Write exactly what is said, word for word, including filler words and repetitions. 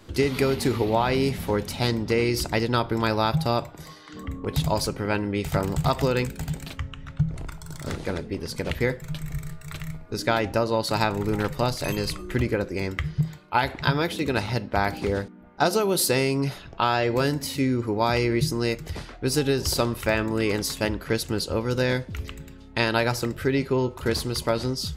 Did go to Hawaii for ten days. I did not bring my laptop, which also prevented me from uploading. I'm gonna beat this kid up here. This guy does also have a Lunar Plus and is pretty good at the game. I, I'm actually gonna head back here. As I was saying, I went to Hawaii recently, visited some family and spent Christmas over there, and I got some pretty cool Christmas presents.